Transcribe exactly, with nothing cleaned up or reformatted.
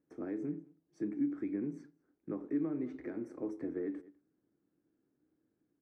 Weisen sind übrigens noch immer nicht ganz aus der Welt.